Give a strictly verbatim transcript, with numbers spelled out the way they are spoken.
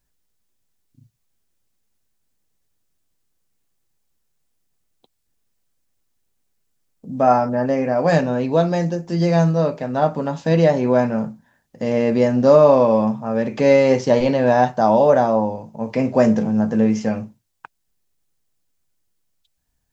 Va, me alegra. Bueno, igualmente estoy llegando, que andaba por unas ferias y bueno, eh, viendo a ver qué, si hay N B A hasta ahora o, o qué encuentro en la televisión.